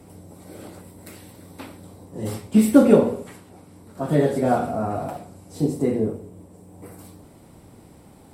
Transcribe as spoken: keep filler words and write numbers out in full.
キリスト教、私たちが信じている